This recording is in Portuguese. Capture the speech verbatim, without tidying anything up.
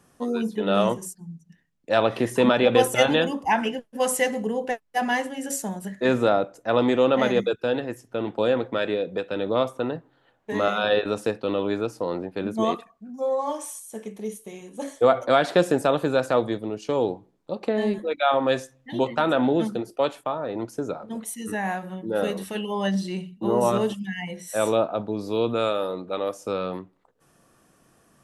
Vamos ver se Muito Luísa não. Sonza. Ela quis ser Amiga, Maria você do Bethânia. grupo, amiga, você do grupo é a mais Luísa Sonza. Exato. Ela mirou na Maria É, Bethânia, recitando um poema que Maria Bethânia gosta, né? é. Mas acertou na Luísa Sonza, infelizmente. No- Nossa, que tristeza. Eu, eu acho que assim, se ela fizesse ao vivo no show, ok, Aham, legal, mas botar na beleza. música, no Não, Spotify, não não precisava. precisava. Foi, Não. foi longe. Ousou Nossa, demais. ela abusou da, da nossa